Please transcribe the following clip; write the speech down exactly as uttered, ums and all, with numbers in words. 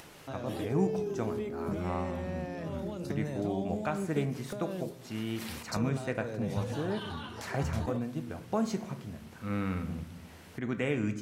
아까 매우 걱정한다. 아, 그리고 뭐 가스레인지, 수도꼭지, 자물쇠 같은 것을 잘 잠궜는지 몇 번씩 확인한다. 음. 그리고 내 의지